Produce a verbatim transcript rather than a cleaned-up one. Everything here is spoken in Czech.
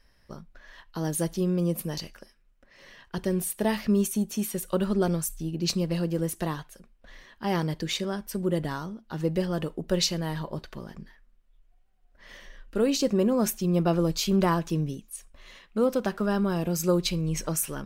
Ale zatím mi nic neřekli. A ten strach mísící se s odhodlaností, když mě vyhodili z práce. A já netušila, co bude dál a vyběhla do upršeného odpoledne. Projíždět minulostí mě bavilo čím dál tím víc. Bylo to takové moje rozloučení s oslem.